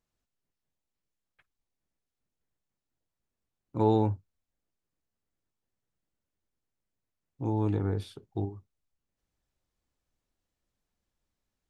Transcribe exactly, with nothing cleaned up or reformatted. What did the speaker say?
قول. قول يا باشا، قول.